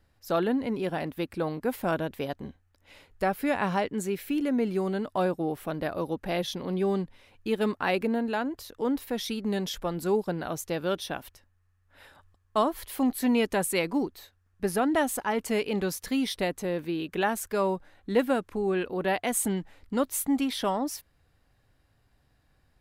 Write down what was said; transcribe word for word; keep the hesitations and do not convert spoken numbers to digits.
sollen in ihrer Entwicklung gefördert werden. Dafür erhalten sie viele Millionen Euro von der Europäischen Union, ihrem eigenen Land und verschiedenen Sponsoren aus der Wirtschaft. Oft funktioniert das sehr gut. Besonders alte Industriestädte wie Glasgow, Liverpool oder Essen nutzten die Chance,